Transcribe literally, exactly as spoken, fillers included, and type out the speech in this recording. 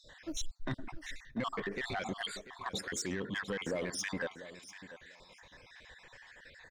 No, it has, so you're, you're very right in saying that.